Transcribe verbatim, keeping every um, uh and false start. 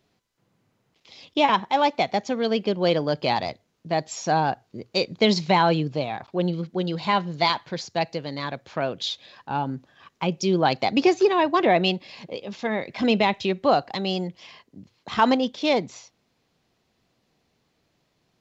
Yeah, I like that. That's a really good way to look at it. That's uh, it, there's value there when you when you have that perspective and that approach. Um, I do like that because, you know, I wonder, I mean, for coming back to your book, I mean, how many kids